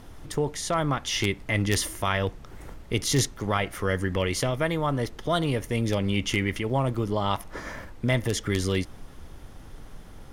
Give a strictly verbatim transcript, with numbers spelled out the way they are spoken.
talk so much shit and just fail. It's just great for everybody. So if anyone, there's plenty of things on YouTube. If you want a good laugh, Memphis Grizzlies.